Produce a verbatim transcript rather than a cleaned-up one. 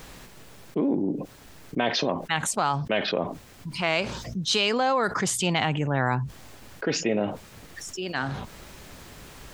Ooh, Maxwell. Maxwell. Maxwell. Okay. J-Lo or Christina Aguilera? Christina. Christina.